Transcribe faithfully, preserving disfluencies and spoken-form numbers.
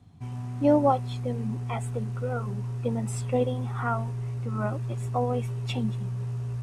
You watch them as they grow, demonstrating how the world is always changing.